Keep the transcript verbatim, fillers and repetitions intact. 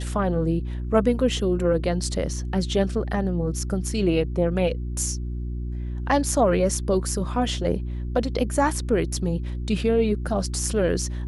finally, rubbing her shoulder against his, as gentle animals conciliate their mates. "I am sorry I spoke so harshly, but it exasperates me to hear you cast slurs